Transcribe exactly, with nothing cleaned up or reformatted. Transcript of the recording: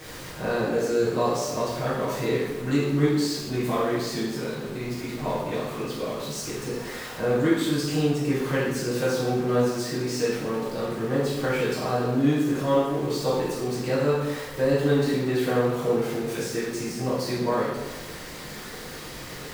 Uh, there's a last, last paragraph here. Roots, we find Roots who needs to be part of the article as well, I just skipped it. Uh, Roots was keen to give credit to the festival organisers who he said were under immense pressure to either move the carnival or stop it altogether. But Edmund, who lives round the corner from the festivities, is not too worried.